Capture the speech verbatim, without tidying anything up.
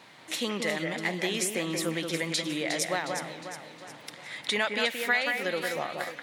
kingdom, and these things will be given to you as well. Do not be afraid, little flock,